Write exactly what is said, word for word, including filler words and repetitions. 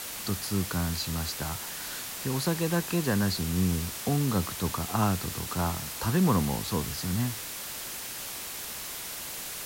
と痛感しました。でお酒だけじゃなしに音楽とかアートとか食べ物もそうですよね。